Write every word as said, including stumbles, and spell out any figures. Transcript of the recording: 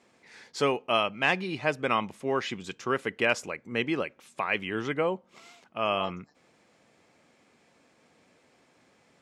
So uh, Maggie has been on before. She was a terrific guest, like maybe like five years ago. Um,